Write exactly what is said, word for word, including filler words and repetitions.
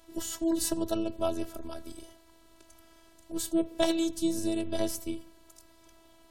उसूल से मुतल्लक वाज़ेह फरमा दिए। उसमें पहली चीज़ ज़ेर बहस थी